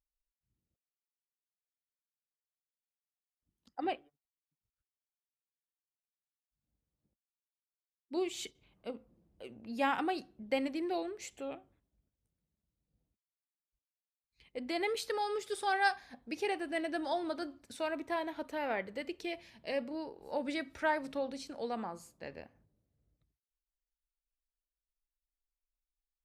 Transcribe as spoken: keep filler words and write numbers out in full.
Ama bu ş- e, e, ya ama denediğimde olmuştu. E, denemiştim, olmuştu, sonra bir kere de denedim, olmadı, sonra bir tane hata verdi. Dedi ki e, bu obje private olduğu için olamaz dedi.